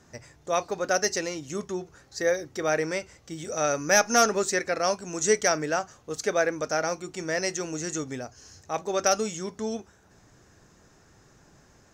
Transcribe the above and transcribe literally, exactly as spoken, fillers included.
तो आपको बताते चलें यूट्यूब से के बारे में कि आ, मैं अपना अनुभव शेयर कर रहा हूं कि मुझे क्या मिला उसके बारे में बता रहा हूं, क्योंकि मैंने जो मुझे जो मिला आपको बता दूं यूट्यूब